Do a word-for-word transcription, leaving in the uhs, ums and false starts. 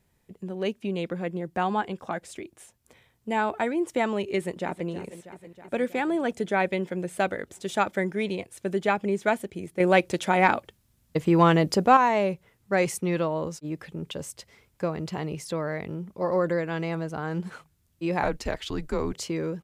in the Lakeview neighborhood near Belmont and Clark Streets. Now, Irene's family isn't Japanese, but her family liked to drive in from the suburbs to shop for ingredients for the Japanese recipes they liked to try out. If you wanted to buy rice noodles, you couldn't just go into any store and or order it on Amazon. You had to actually go to